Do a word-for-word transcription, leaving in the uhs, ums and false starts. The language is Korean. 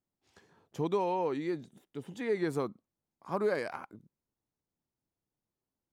저도 이게 솔직히 얘기해서 하루에